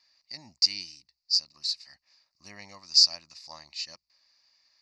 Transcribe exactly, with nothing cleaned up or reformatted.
"Indeed," said Lucifer, leering over the side of the flying ship.